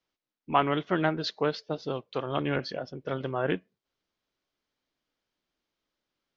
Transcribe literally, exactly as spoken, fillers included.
Manuel Fernández Cuesta se doctoró en la Universidad Central de Madrid.